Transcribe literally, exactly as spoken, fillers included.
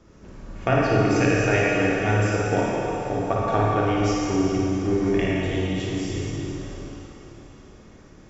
Funds will be set aside to enhance support for companies to improve energy efficiency.